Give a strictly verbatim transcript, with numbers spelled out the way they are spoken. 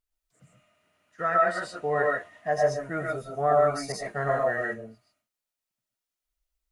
Driver support has improved with more recent kernel versions.